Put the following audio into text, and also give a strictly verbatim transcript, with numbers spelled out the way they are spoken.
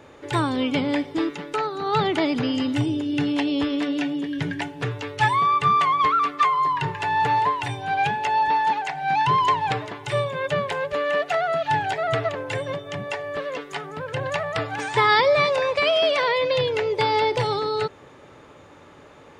அழகு பாடலிலே